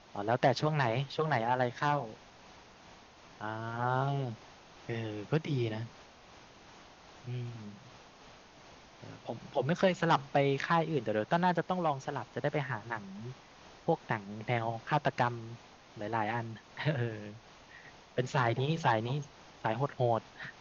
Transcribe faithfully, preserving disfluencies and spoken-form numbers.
อ๋อแล้วแต่ช่วงไหนช่วงไหนอะไรเข้าอ่าเออก็ดีนะอืมเออผมผมไม่เคยสลับไปค่ายอื่นแต่เดี๋ยวก็น่าจะต้องลองสลับจะได้ไปหาหนังพวกหนังแนวฆาตกรรมหลายๆอันเออเป็นสายนี้สายนี้สายโหด